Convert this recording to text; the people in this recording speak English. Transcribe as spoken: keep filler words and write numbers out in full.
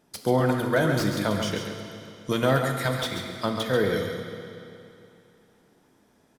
Born in the Ramsey Township, Lanark County, Ontario.